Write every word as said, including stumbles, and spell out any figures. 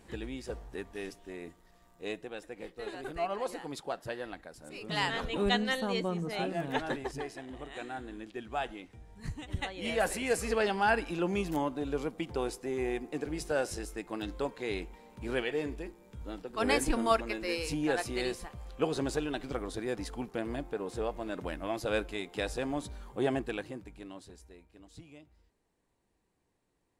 Televisa, este, eh, T V Azteca y todo eso. Dije, no, no, lo voy a hacer con mis cuates allá en la casa. Sí, claro, en Canal dieciséis. En Canal dieciséis, en el mejor canal, en el del Valle. El Valle y así, así se va a llamar, y lo mismo, les repito, este, entrevistas este, con el toque irreverente. Con, el toque con irreverente, ese humor con, con que te sí, caracteriza. Así es. Luego se me sale una que otra grosería, discúlpenme, pero se va a poner bueno. Vamos a ver qué, qué hacemos. Obviamente la gente que nos, este, que nos sigue.